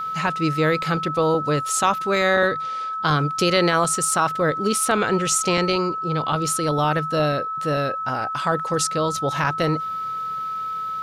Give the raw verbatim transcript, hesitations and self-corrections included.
have to be very comfortable with software, um, data analysis software, at least some understanding. You know, obviously a lot of the, the uh, hardcore skills will happen